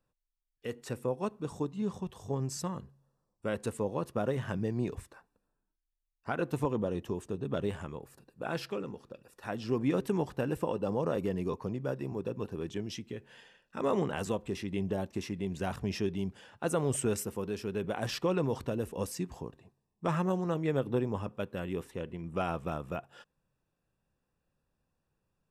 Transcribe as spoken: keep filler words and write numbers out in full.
اتفاقات به خودی خود خنثان و اتفاقات برای همه می افتن. هر اتفاقی برای تو افتاده برای همه افتاده به اشکال مختلف. تجربیات مختلف آدما رو اگه نگاه کنی بعد این مدت متوجه میشی که هممون عذاب کشیدیم، درد کشیدیم، زخمی شدیم، ازمون سوء استفاده شده، به اشکال مختلف آسیب خوردیم و هممون هم یه مقداری محبت دریافت کردیم و و و